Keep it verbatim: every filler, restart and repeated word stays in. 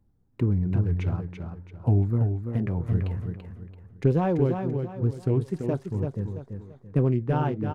doing another job, job, job over, over and over, over again. again. Josiah Wood was so successful at this that when he died in